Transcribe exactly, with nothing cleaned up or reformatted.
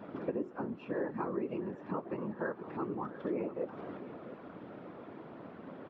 but is unsure how reading is helping her become more creative.